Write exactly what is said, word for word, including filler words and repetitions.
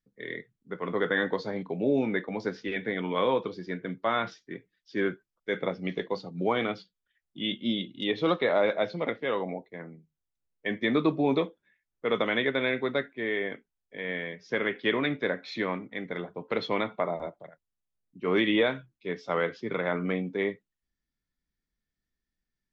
eh, de pronto que tengan cosas en común, de cómo se sienten el uno al otro, si sienten paz, si, si te transmite cosas buenas. Y, y, y eso es lo que, a, a eso me refiero, como que mm, entiendo tu punto, pero también hay que tener en cuenta que eh, se requiere una interacción entre las dos personas para, para, yo diría que saber si realmente